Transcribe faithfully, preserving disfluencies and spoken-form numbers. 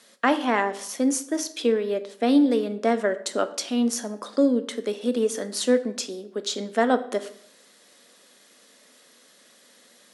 I have, since this period, vainly endeavored to obtain some clue to the hideous uncertainty which enveloped the